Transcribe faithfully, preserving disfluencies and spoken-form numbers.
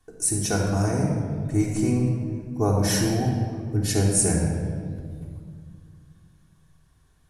sind Shanghai, Peking, Guangzhou und Shenzhen.